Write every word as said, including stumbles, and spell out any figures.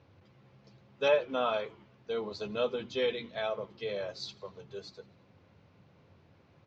That night, there was another jetting out of gas from the distant.